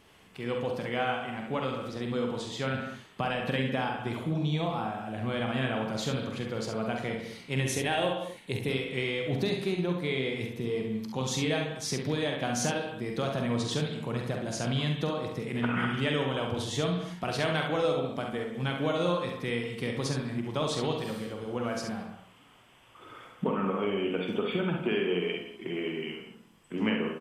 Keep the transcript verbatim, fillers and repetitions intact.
quedó postergada en acuerdo entre oficialismo y oposición para el treinta de junio a las nueve de la mañana la votación del proyecto de salvataje en el Senado. Este, eh, ¿Ustedes qué es lo que este, consideran se puede alcanzar de toda esta negociación y con este aplazamiento este, en, el, en el diálogo con la oposición para llegar a un acuerdo, un acuerdo este, y que después en el diputado se vote lo que, lo que vuelva al Senado? Bueno, eh, la situación es que, eh, primero,